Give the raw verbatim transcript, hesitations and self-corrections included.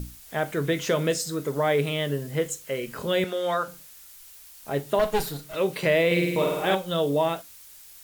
after Big Show misses with the right hand and hits a Claymore. I thought this was okay, but I don't know what